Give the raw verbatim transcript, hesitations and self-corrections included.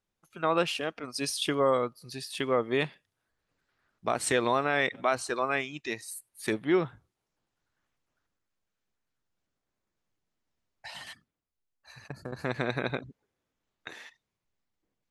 Final da Champions, não sei se chegou a, não sei se chegou a ver. Barcelona, Barcelona e Inter, você viu?